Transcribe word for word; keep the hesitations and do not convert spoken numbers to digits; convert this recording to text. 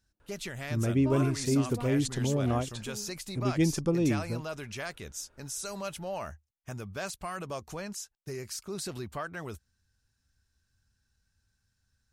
Get your hands Maybe on when he sees the blaze tomorrow night, just sixty he'll bucks, begin to believe Italian that... leather jackets, and so much more. And the best part about Quince, they exclusively partner with